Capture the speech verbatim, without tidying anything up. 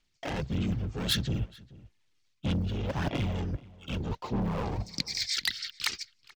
at the University in the I am in the Kuro.